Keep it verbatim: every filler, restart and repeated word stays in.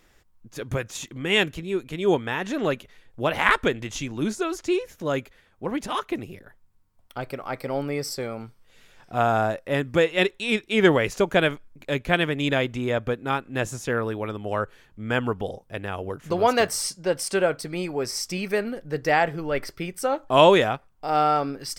But man, can you can you imagine like what happened? Did she lose those teeth? Like, what are we talking here? I can I can only assume. Uh, and but and e- either way, still kind of uh, kind of a neat idea, but not necessarily one of the more memorable. And now a word from the one that's that stood out to me was Steven, the dad who likes pizza. Oh yeah. Um,